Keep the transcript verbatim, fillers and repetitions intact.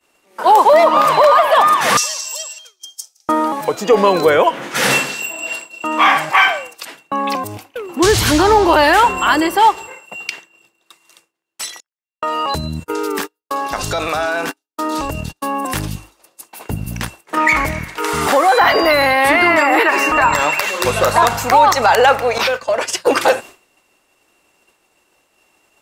어, 어, 어, 왔어! 어, 진짜 엄마 온 거예요? 문을 잠가 놓은 거예요? 안에서? 잠깐만. 걸어놨네. 주동연필하시다. 벌써 왔어? 나 들어오지 말라고 이걸 걸어 잠궈.